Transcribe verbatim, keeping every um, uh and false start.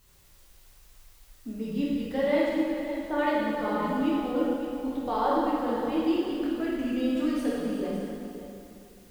मिगी फिकर ऐ जे साढ़े मकाबलियें कोल उत्पाद विकल्पें दी इक बड्डी रेंज होई सकदी ऐ।